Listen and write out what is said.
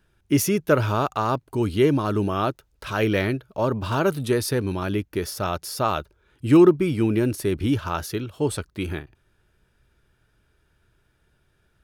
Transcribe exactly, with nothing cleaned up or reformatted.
اسی طرح آپ کو یہ معلومات تھائی لینڈ اور بھارت جیسے ممالک کے ساتھ ساتھ یورپی یونین سے بھی حاصل ہو سکتی ہیں۔